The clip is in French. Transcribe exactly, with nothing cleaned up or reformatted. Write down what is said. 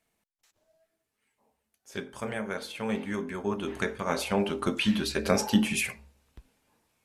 Cette première version est due au bureau de préparation de copie de cette institution.